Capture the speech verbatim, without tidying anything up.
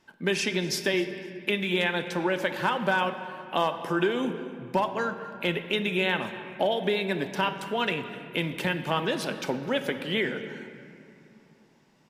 Michigan State, Indiana, terrific. How about uh, Purdue, Butler, and Indiana, all being in the top twenty in KenPom? This is a terrific year.